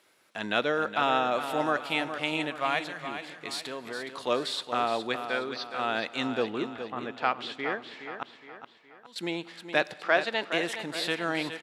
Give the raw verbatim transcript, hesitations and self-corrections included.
Another, Another uh, former uh, campaign former advisor who advisor is still very is still close, close uh, with those uh, in the loop in the on the top sphere. Uh, tells me that the president is considering